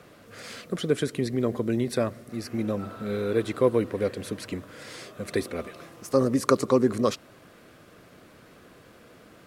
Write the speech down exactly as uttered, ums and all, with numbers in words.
No przede wszystkim z gminą Kobylnica i z gminą Redzikowo i powiatem słupskim w tej sprawie. Stanowisko cokolwiek wnosi?